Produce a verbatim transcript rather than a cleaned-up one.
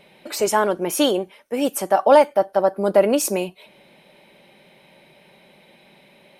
Üks ei saanud me siin pühitseda oletatavat modernismi